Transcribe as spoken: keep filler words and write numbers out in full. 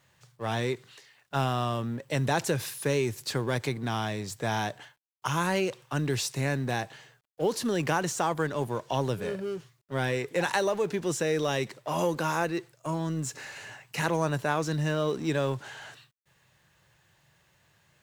right? Um, and that's a faith to recognize that I understand that ultimately God is sovereign over all of it, mm-hmm. right? And I love when people say like, oh, God owns cattle on a thousand hill, you know.